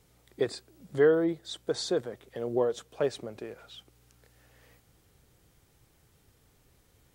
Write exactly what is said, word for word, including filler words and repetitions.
It's very specific in where its placement is.